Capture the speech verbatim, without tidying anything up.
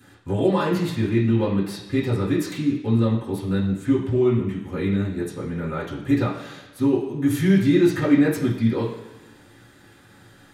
Warum eigentlich? Wir reden darüber mit Peter Sawicki, unserem Korrespondenten für Polen und die Ukraine, jetzt bei mir in der Leitung. Peter, so gefühlt jedes Kabinettsmitglied